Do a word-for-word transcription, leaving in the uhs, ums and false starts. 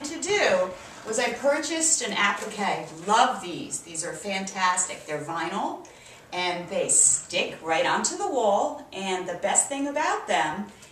to do was I purchased an applique. Love these. These are fantastic. They're vinyl and they stick right onto the wall, and the best thing about them